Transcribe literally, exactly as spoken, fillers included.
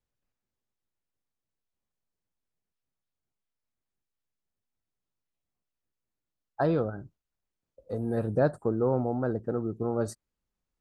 ايوه، النردات كلهم هم اللي كانوا بيكونوا ماسكين.